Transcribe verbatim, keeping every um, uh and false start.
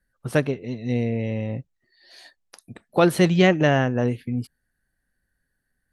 O sea que, eh, eh, ¿cuál sería la, la definición?